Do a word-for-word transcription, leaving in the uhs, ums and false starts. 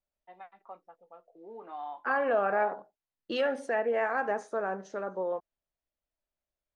Hai mai incontrato qualcuno? Allora, io in Serie A adesso lancio la bomba.